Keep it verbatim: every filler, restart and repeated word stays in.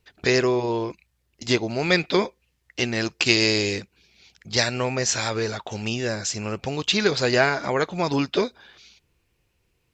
pero llegó un momento en el que ya no me sabe la comida si no le pongo chile. O sea, ya ahora como adulto